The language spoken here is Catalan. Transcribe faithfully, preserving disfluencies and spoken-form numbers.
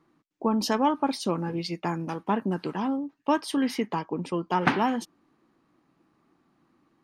Qualsevol persona visitant del parc natural pot sol·licitar consultar el pla de